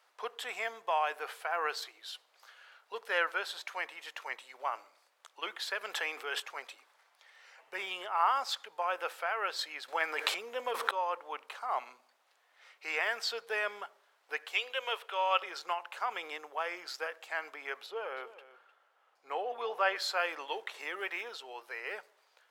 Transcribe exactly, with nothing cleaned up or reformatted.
put to him by the Pharisees. Look there at verses twenty to twenty-one. Luke seventeen, verse twenty. Being asked by the Pharisees when the kingdom of God would come, he answered them, the kingdom of God is not coming in ways that can be observed, nor will they say, look, here it is, or there,